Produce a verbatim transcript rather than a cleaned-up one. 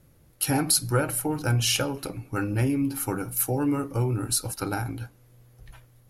Camps Bradford and Shelton were named for the former owners of the land.